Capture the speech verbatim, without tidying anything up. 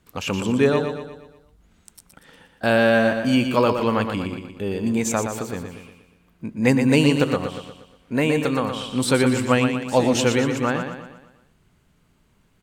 Nós somos um dele. Uh, e qual é o problema aqui? Uh, ninguém sabe o que fazemos. Nem, nem entre nós. Nem entre nós. Não sabemos bem, alguns sabemos, não é?